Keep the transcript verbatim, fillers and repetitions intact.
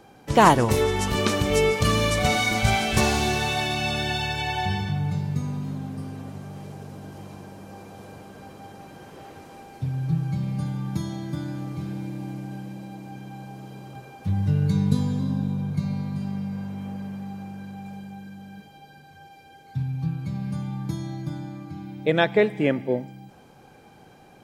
Caro. En aquel tiempo,